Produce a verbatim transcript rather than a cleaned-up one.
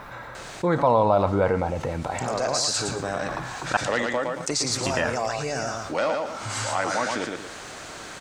lumipallon lailla vyörymään eteenpäin. No, that's to talk about it. This is why we are here. Well, I want you to